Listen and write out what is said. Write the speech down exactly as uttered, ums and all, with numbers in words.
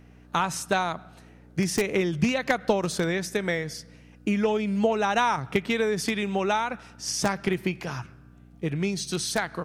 hasta, dice, el día catorce de este mes, y lo inmolará. ¿Qué quiere decir inmolar? Sacrificar. It means to sacrifice.